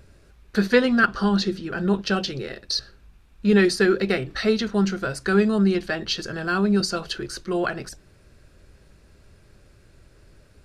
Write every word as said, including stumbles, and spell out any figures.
fulfilling that part of you and not judging it. You know, so again, Page of Wands reverse, going on the adventures and allowing yourself to explore and experience